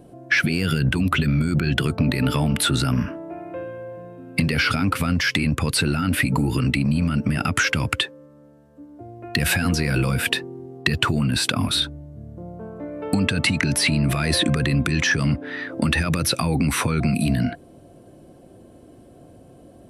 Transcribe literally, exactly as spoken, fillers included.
Schwere, dunkle Möbel drücken den Raum zusammen. In der Schrankwand stehen Porzellanfiguren, die niemand mehr abstaubt. Der Fernseher läuft, der Ton ist aus. Untertitel ziehen weiß über den Bildschirm und Herberts Augen folgen ihnen.